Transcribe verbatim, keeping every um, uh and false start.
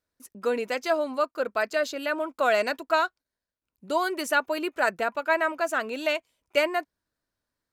गणिताचें homework करपाचें आशिल्लें म्हूण कळ्ळें ना तुका? दोन दिसां पयलीं प्राध्यापकान आमकां सांगिल्लें तेन्ना